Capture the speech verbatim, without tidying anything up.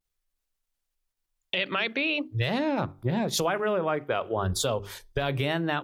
It might be. Yeah, yeah. So I really like that one. So again, that